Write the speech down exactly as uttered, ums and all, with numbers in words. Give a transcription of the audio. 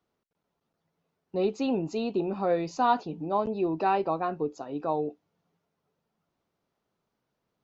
你知唔知點去沙田安耀街嗰間缽仔糕